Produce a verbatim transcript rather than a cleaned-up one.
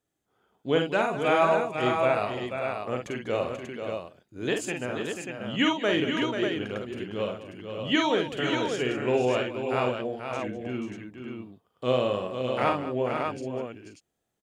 When thou vow a vow unto God, to God, listen now, listen now. You made a commitment unto God. You in turn say, Lord, I want to do. Uh, I'm one.